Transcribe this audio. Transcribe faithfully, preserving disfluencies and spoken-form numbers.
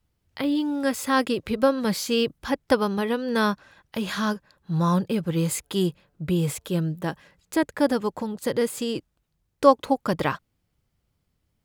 ꯑꯏꯪ ꯑꯁꯥꯒꯤ ꯐꯤꯚꯝ ꯑꯁꯤ ꯐꯠꯇꯕ ꯃꯔꯝꯅ ꯑꯩꯍꯥꯛ ꯃꯥꯎꯟꯠ ꯑꯦꯚꯔꯦꯁꯠꯀꯤ ꯕꯦꯖ ꯀꯦꯝꯞꯇ ꯆꯠꯀꯗꯕ ꯈꯣꯡꯆꯠ ꯑꯁꯤ ꯇꯣꯛꯊꯣꯛꯀꯗ꯭ꯔꯥ?